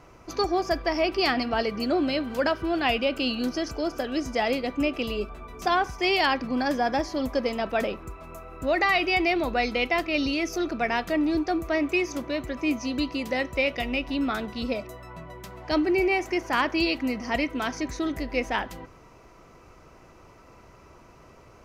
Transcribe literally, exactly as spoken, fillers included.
दोस्तों हो सकता है कि आने वाले दिनों में वोडाफोन आइडिया के यूजर्स को सर्विस जारी रखने के लिए सात से आठ गुना ज्यादा शुल्क देना पड़े। वोडा आइडिया ने मोबाइल डेटा के लिए शुल्क बढ़ाकर न्यूनतम पैंतीस रुपए प्रति जीबी की दर तय करने की मांग की है। कंपनी ने इसके साथ ही एक निर्धारित मासिक शुल्क के साथ